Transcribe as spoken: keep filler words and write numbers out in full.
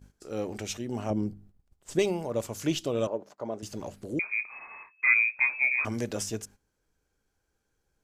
äh, unterschrieben haben, zwingen oder verpflichten, oder darauf kann man sich dann auch berufen. Haben wir das jetzt